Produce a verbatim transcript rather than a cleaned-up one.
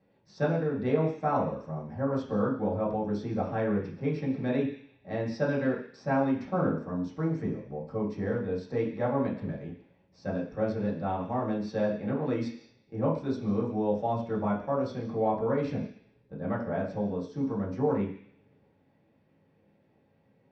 Senator Dale Fowler from Harrisburg will help oversee the Higher Education Committee, and Senator Sally Turner from Springfield will co-chair the State Government Committee. Senate President Don Harmon said in a release he hopes this move will foster bipartisan cooperation. The Democrats hold a supermajority